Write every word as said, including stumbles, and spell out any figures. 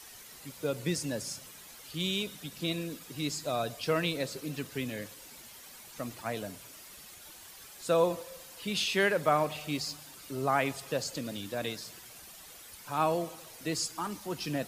uh, business. He began his uh, journey as an entrepreneur from Thailand. So he shared about his life testimony, that is, how this unfortunate